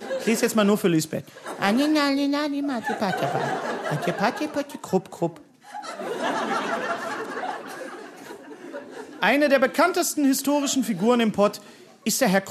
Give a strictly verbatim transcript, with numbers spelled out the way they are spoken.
Ich lese jetzt mal nur für Lisbeth. Krupp, krupp. Eine der bekanntesten historischen Figuren im Pott ist der Herr